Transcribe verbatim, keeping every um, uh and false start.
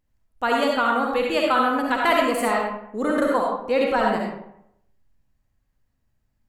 பையன் காணோம் பெட்டியை காணோம்னு கத்தாதீங்க சார். உருண்டிருக்கோம், தேடி பாருங்க.